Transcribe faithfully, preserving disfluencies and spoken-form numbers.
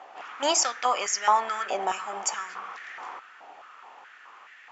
Mee soto is well known in my hometown.